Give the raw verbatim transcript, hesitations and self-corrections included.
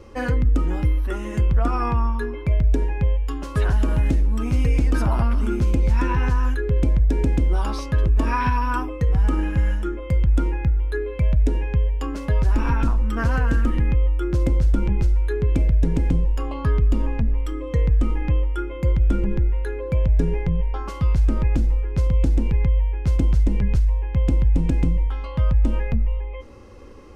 Nothing wrong. Time leaves all the eye, lost without mine, without mine.